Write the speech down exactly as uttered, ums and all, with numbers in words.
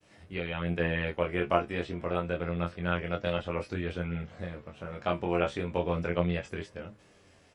Y obviamente cualquier partido es importante, pero una final que no tengas a los tuyos en, eh, pues en el campo pues ha sido un poco, entre comillas, triste, ¿no?